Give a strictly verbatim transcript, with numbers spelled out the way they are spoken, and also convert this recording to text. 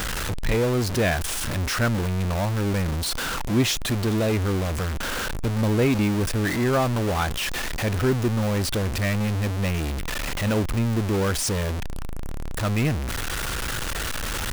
pale as death, and trembling in all her limbs, wished to delay her lover. But Milady, with her ear on the watch, had heard the noise D'Artagnan had made, and opening the door said, "Come in."